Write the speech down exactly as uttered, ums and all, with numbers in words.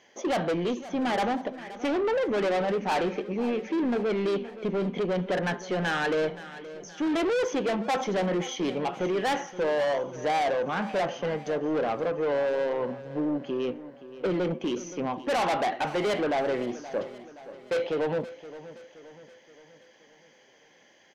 Musica bellissima, era molto... Secondo me volevano rifare i, fi- i film quelli tipo Intrigo Internazionale. Sulle musiche un po' ci sono riusciti, ma per il resto zero, ma anche la sceneggiatura, proprio buchi e lentissimo. Però vabbè, a vederlo l'avrei visto, perché comunque